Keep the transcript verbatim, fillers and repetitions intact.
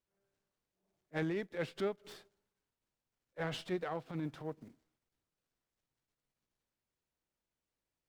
Er lebt, er stirbt, er steht auf von den Toten.